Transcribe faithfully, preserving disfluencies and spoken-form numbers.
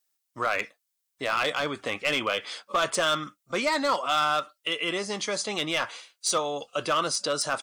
Right. Yeah, I, I would think. Anyway, but um, but yeah, no, uh, it, it is interesting, and yeah, so Adonis does have